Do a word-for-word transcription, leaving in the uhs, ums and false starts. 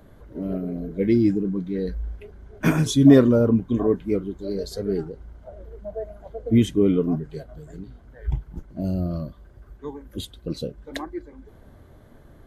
ಗಡಿ ಇದ್ರ ಬಗ್ಗೆ ಸೀನಿಯರ್ ಲಾಯರ್ ಮುಕುಲ್ ರೋಟ್ಗಿ ಅವ್ರ ಜೊತೆಗೆ ಸಭೆ ಇದೆ. ಪಿಯೂಷ್ ಗೋಯಲ್ ಅವ್ರನ್ನ ಭೇಟಿ ಆಗ್ತಾ ಇದ್ದೀನಿ. ಇಷ್ಟು ಕೆಲಸ ಇದೆ.